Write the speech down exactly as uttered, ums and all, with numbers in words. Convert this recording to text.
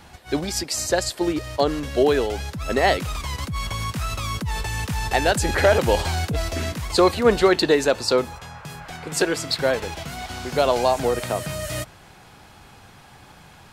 that we successfully unboiled an egg. And that's incredible. So if you enjoyed today's episode, consider subscribing. We've got a lot more to come.